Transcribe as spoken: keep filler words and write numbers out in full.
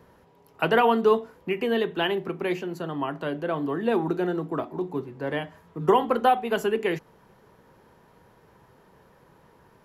ಅದರ ಒಂದು ನಿಟ್ಟಿನಲ್ಲಿ ಪ್ಲಾನಿಂಗ್ ಪ್ರಿಪರೇಷನ್ಸ್ ಅನ್ನು ಮಾಡ್ತಾ ಇದ್ದಾರೆ. ಒಂದು ಒಳ್ಳೆ ಹುಡುಗನನ್ನು ಕೂಡ ಹುಡುಕುತ್ತಿದ್ದಾರೆ. ಡ್ರೋನ್ ಪ್ರತಾಪ್ ಈಗ ಸದ್ಯಕ್ಕೆ